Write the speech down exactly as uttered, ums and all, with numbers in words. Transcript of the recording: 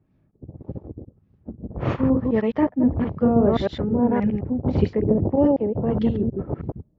Фу, я так напугалась, что мамин пупсик от напойки погиб.